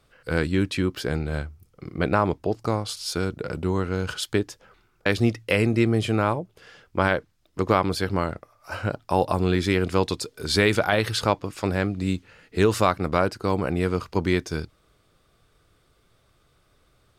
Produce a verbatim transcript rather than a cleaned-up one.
uh, YouTubes en uh, met name podcasts uh, doorgespit. Uh, Hij is niet eendimensionaal, maar we kwamen zeg maar al analyserend wel tot zeven eigenschappen van hem die heel vaak naar buiten komen en die hebben we geprobeerd te